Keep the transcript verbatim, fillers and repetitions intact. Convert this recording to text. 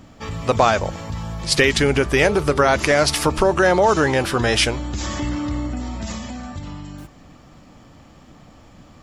the Bible. Stay tuned at the end of the broadcast for program ordering information.